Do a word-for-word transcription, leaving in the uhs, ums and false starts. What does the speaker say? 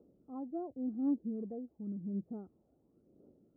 अझ उहाँ हिँड्दै हुनुहुन्छ।